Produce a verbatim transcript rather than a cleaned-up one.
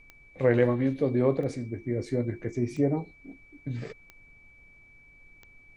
relevamiento de otras investigaciones que se hicieron